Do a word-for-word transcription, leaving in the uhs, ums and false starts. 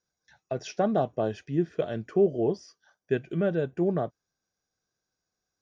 Als Standardbeispiel für einen Torus wird immer der Donut